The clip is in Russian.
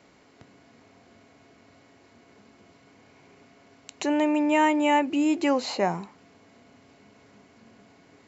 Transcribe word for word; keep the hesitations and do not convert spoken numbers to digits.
ты на меня не обиделся